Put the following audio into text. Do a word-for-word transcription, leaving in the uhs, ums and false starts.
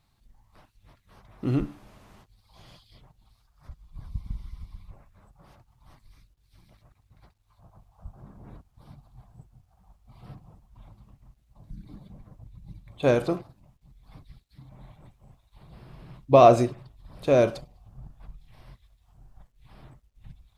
Mhm. Certo. Basi. Certo.